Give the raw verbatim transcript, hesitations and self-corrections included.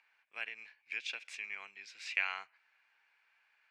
bei den Wirtschaftsjunioren dieses Jahr